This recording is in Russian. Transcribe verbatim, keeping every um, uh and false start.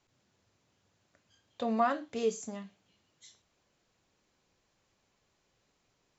туман песня